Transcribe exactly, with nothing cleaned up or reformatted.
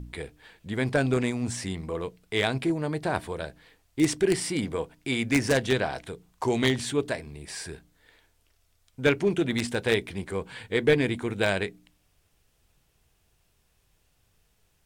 diventandone un simbolo e anche una metafora, espressivo ed esagerato come il suo tennis. Dal punto di vista tecnico è bene ricordare